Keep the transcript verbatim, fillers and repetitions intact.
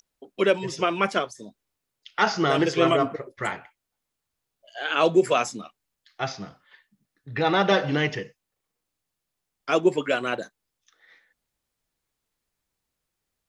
What are yes, my matchups now? Arsenal and Slavia Prague. I'll go for Arsenal. Arsenal. Granada United. I'll go for Granada.